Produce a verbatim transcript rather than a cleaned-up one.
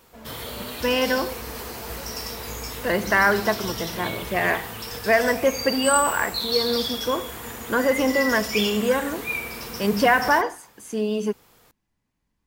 pero está ahorita como templado, o sea, realmente frío aquí en México no se siente más que en invierno. En Chiapas sí se